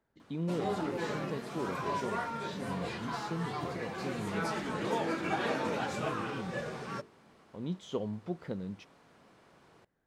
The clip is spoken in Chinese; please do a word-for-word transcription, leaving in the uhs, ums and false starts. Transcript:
因为这个他在做的活动是离身体在这一面的，哦，你总不可能